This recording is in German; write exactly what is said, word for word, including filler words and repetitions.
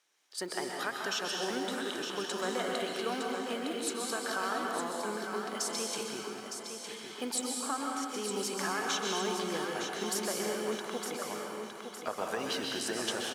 sind ein praktischer Grund für die kulturelle Entwicklung hin zu sakralen Orten und Ästhetiken. Hinzu kommt die musikalische Neugier bei KünstlerInnen und Publikum. Aber welche Gesellschaft